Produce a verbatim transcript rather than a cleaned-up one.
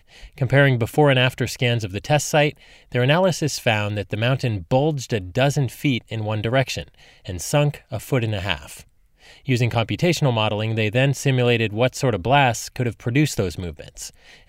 Comparing before and after scans of the test site, their analysis found that the mountain bulged a dozen feet in one direction and sunk a foot and a half. Using computational modeling, they then simulated what sort of blasts could have produced those movements,